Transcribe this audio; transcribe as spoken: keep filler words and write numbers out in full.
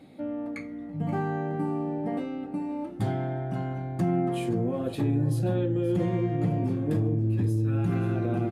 주어진 삶을 묵묵히 살아